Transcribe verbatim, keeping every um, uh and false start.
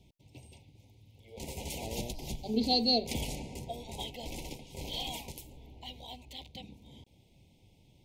I'm beside there. Oh my god. I one tapped them.